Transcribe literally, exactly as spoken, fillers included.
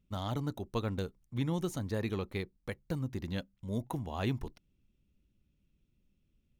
നാറുന്ന കുപ്പ കണ്ട് വിനോദസഞ്ചാരികളൊക്കെ പെട്ടെന്ന് തിരിഞ്ഞ് മൂക്കും വായും പൊത്തി.